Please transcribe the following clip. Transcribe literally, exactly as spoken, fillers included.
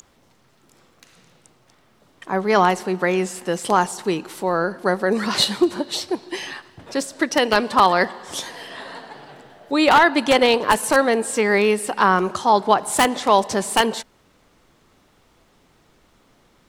I realize we raised this last week for Reverend Rajambush. Just pretend I'm taller. We are beginning a sermon series um, called What's Central to Central.